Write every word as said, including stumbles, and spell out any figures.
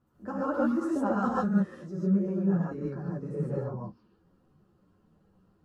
頑張りました。自分で言うなっていう感じですけども。